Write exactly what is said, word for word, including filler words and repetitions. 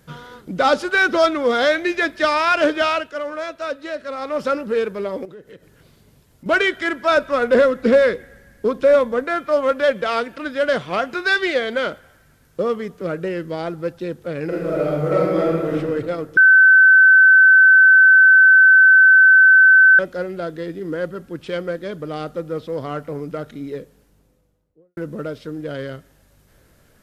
दस दे थानू है नहीं, जे चार हजार कराउणा तां अजे करा लो, सानू फेर बुलाओगे। बड़ी किरपा तुहाडे उत्थे। उत्थे वड्डे तो वड्डे डॉक्टर जिहड़े हार्ट दे भी है ना, वो भी तुहाडे बाल बच्चे भैण बड़ा मन खुश होया करन लग गए जी। मैं फिर पूछया, मैं कहा बुला तो दसो हार्ट हुंदा की है। उन्होंने बड़ा समझाया।